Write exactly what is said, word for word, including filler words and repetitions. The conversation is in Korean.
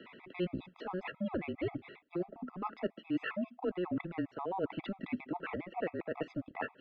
이천십삼 년에는 요구 금융처 상위권에 오르면서 대중들에게도 많은 사랑을 받았습니다.